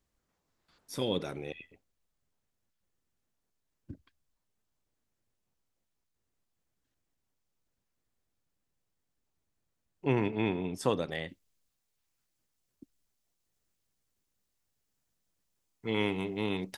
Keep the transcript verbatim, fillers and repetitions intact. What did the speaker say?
そうだね。うんうんうん、そうだね。うんうんうん。